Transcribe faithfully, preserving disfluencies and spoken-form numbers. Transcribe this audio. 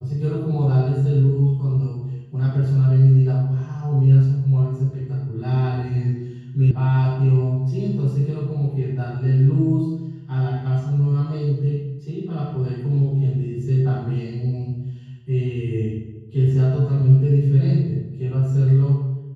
Así quiero como darle ese luz cuando una persona venga y diga, wow, mira esos muebles espectaculares, mi patio, ¿sí? Entonces quiero como que darle luz a la casa nuevamente, ¿sí? Para poder, como quien dice, también eh, que sea totalmente diferente. Quiero hacerlo